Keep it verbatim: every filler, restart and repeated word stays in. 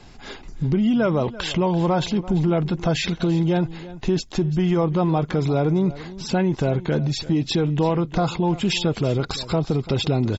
Bir yil avval qishloq vrachlik punktlarida tashkil qilingan tez tibbiy yordam markazlarining sanitarka, dispetcher, dori taxlovchi shtatlari qisqartirib tashlandi.